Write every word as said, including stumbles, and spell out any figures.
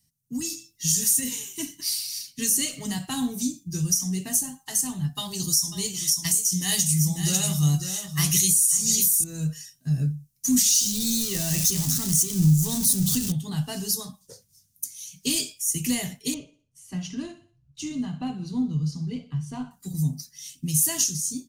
Oui, je sais. Je sais, on n'a pas envie de ressembler pas ça, à ça. On n'a pas envie de ressembler, envie de ressembler à cette image du vendeur, du vendeur euh, agressif, euh, euh, pushy, euh, qui est en train d'essayer de nous vendre son truc dont on n'a pas besoin. Et c'est clair. Et sache-le, tu n'as pas besoin de ressembler à ça pour vendre. Mais sache aussi